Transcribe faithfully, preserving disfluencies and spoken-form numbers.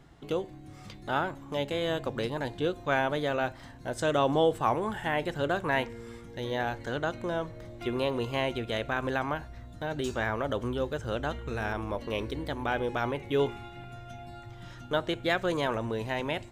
chú. Đó, ngay cái cục điện ở đằng trước. Và bây giờ là à, sơ đồ mô phỏng hai cái thửa đất này. Thì à, thửa đất à, chiều ngang mười hai, chiều dài ba mươi lăm á, nó đi vào nó đụng vô cái thửa đất là một nghìn chín trăm ba mươi ba mét vuông. Nó tiếp giáp với nhau là mười hai mét.